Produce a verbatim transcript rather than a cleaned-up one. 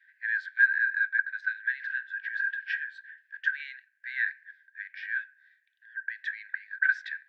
It is with, uh, because there are many times when Jews had to choose between being a Jew or between being a Christian.